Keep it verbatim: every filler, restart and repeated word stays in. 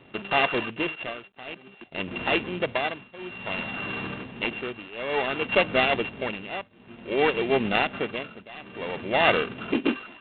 the top of the discharge pipe and tighten the bottom hose clamp. Make sure the arrow on the check valve is pointing up, or it will not prevent the backflow of water.